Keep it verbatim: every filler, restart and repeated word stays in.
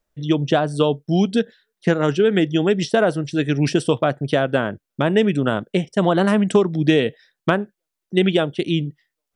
مدیوم جذاب بود که راجع به مدیومه بیشتر از اون چیزی که روش صحبت میکردن. من نمیدونم، احتمالاً همینطور بوده. من نمیگم که این